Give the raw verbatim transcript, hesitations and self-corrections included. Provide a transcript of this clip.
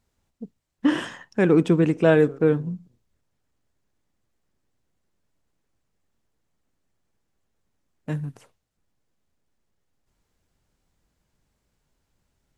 Öyle ucubelikler yapıyorum. Evet.